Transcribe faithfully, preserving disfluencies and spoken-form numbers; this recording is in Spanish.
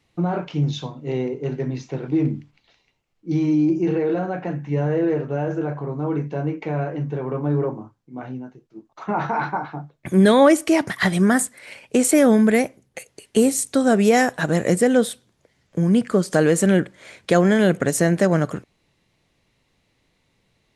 Atkinson, eh, el de míster Bean, y, y revela una cantidad de verdades de la corona británica entre broma y broma. Imagínate tú. No, es que ap- además ese hombre es todavía, a ver, es de los únicos tal vez en el, que aún en el presente, bueno, creo